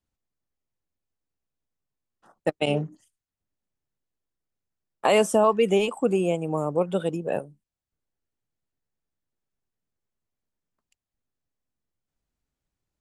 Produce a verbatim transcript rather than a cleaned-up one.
تمام. ايوه، بس هو بيضايقوا ليه يعني؟ ما برضه غريب قوي.